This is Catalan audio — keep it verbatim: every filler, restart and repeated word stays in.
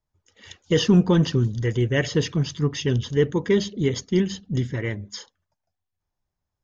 És un conjunt de diverses construccions d'èpoques i estils diferents.